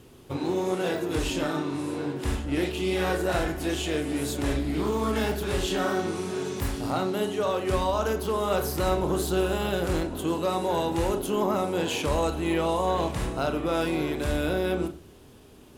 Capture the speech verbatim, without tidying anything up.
مونت بشم یکی از ارتش بیست میلیونت بشم همه جا یار تو هستم حسین تو غم و تو همه شادی ها اربعینم